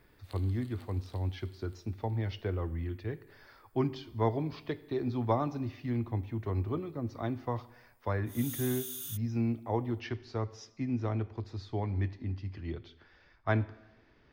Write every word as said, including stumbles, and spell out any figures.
Familie von Soundchipsätzen vom Hersteller Realtek. Und warum steckt der in so wahnsinnig vielen Computern drin? Ganz einfach, weil Intel diesen Audio-Chipsatz in seine Prozessoren mit integriert. Ein